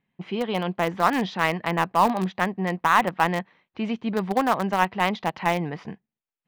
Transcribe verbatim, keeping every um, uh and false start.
In Ferien und bei Sonnenschein einer baumumstandenen Badewanne, die sich die Bewohner unserer Kleinstadt teilen müssen.